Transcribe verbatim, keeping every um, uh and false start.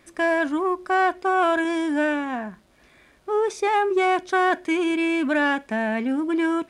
Скажу которого. У сям'е чотири брата, люблю